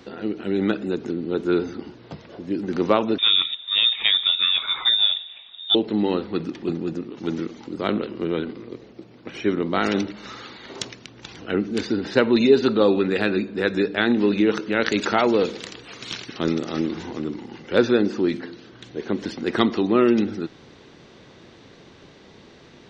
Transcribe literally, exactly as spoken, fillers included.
I, I remember that the that the the, the Gavaldik Baltimore with with with with Shiva Baron. This is several years ago when they had the, they had the annual Yarchei Kala on on on the President's Week. They come to they come to learn.